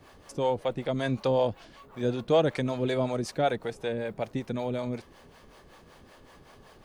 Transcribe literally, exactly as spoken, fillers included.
Questo faticamento di adduttore che non volevamo rischiare, queste partite non volevamo rischiare.